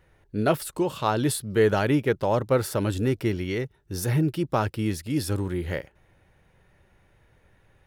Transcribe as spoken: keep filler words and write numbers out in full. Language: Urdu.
نفس کو خالص بیداری کے طور پر سمجھنے کے لیے ذہن کی پاکیزگی ضروری ہے۔